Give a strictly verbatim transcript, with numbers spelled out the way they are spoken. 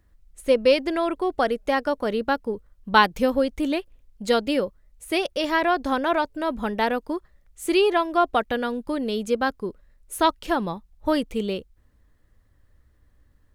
ସେ ବେଦ୍‌ନୋର୍‌କୁ ପରିତ୍ୟାଗ କରିବାକୁ ବାଧ୍ୟ ହୋଇଥିଲେ, ଯଦିଓ ସେ ଏହାର ଧନରତ୍ନ ଭଣ୍ଡାରକୁ ଶ୍ରୀରଙ୍ଗପଟନଂକୁ ନେଇଯିବାକୁ ସକ୍ଷମ ହୋଇଥିଲେ ।